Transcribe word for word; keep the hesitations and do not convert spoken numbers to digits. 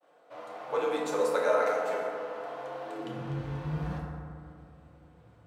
Voglio vincere sta gara, cacchio.